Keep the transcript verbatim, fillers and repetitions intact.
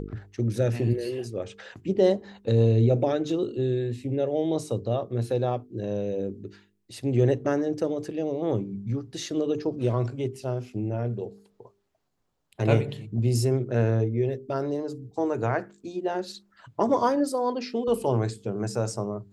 Çok güzel Evet. filmlerimiz var. Bir de e, yabancı e, filmler olmasa da mesela e, şimdi yönetmenlerini tam hatırlayamadım ama yurt dışında da çok yankı getiren filmler de oldu. Tabii Hani ki. bizim e, yönetmenlerimiz bu konuda gayet iyiler. Ama aynı zamanda şunu da sormak istiyorum mesela sana.